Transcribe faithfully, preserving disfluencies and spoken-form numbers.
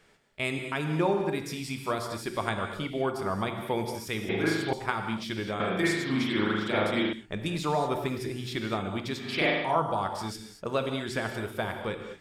And I know that it's easy for us to sit behind our keyboards and our microphones to say, well, this is what Kyle Beach should have done, and this is who he should have reached out to, and these are all the things that he should have done. And we just check our boxes eleven years after the fact. But